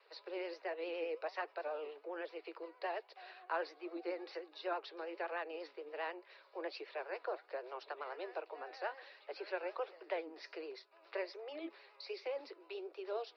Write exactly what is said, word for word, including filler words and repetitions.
Després d'haver passat per algunes dificultats, els divuitens Jocs Mediterranis tindran una xifra rècord, que no està malament per començar, la xifra rècord d'inscrits, tres mil sis-cents vint-i-dos